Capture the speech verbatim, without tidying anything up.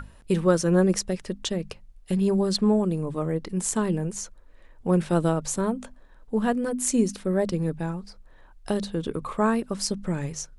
It was an unexpected check, and he was mourning over it in silence, when Father Absinthe, who had not ceased ferreting about, uttered a cry of surprise.